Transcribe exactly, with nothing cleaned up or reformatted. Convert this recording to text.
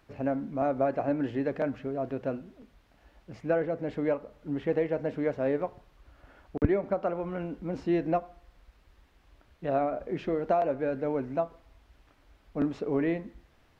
حنا مع بعد حنا من جديده كنمشيو عندو حتى السنه جاتنا شويه المشيه تاهي جاتنا شويه صعيبه، واليوم كنطلبوا من من سيدنا يعطينا بهذا ولدنا والمسؤولين